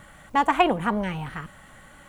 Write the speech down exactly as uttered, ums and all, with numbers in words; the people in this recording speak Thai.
น่าจะให้หนูทำไงอะคะ